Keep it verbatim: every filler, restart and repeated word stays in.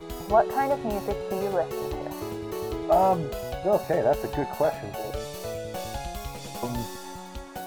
What kind of music do you listen to? Um, okay, that's a good question. Um,